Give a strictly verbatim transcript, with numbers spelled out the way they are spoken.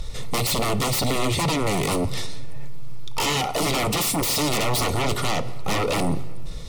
next to me, basically, you're hitting me. And, I, you know, just from seeing it, I was like, holy crap. I, and